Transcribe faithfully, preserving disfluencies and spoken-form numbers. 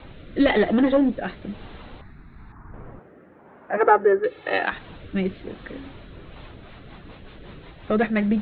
لا لا منى جوزت احسن. انا بعد احسن. ماشي اوكي. واضح انك